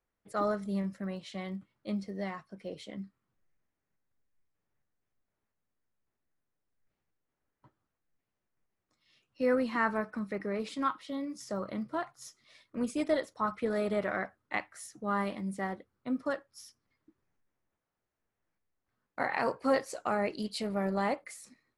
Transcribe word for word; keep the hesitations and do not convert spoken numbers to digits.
all of the information into the application. Here we have our configuration options, so inputs, and we see that it's populated our X, Y, and Z inputs. Our outputs are each of our legs.